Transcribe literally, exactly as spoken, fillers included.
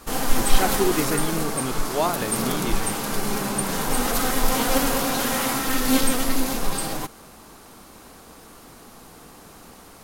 Le château des animaux comme proie, la nuit et